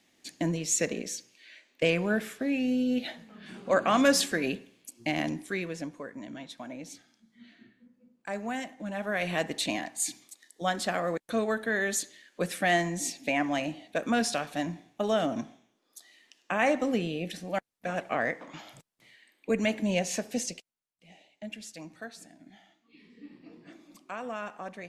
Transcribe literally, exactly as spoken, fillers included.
in these cities. They were free, or almost free, and free was important in my twenties. I went whenever I had the chance. Lunch hour with coworkers, with friends, family, but most often alone. I believed learning about art would make me a sophisticated, interesting person, a la Audrey